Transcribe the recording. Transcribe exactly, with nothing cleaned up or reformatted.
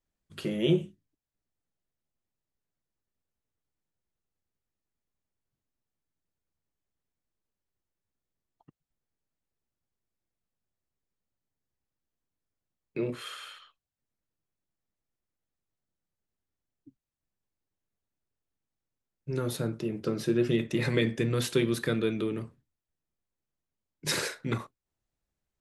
Ok. Uf. No, Santi, entonces definitivamente no estoy buscando en Duno. No.